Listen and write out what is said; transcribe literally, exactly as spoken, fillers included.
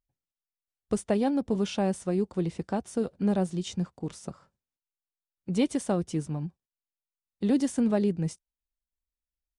постоянно повышая свою квалификацию на различных курсах. Дети с аутизмом. Люди с инвалидностью.